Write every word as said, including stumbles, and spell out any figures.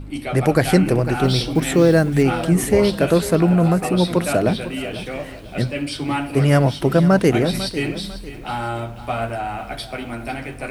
de poca gente, porque tú, mis cursos eran de quince, catorce alumnos máximo por sala. Teníamos pocas materias.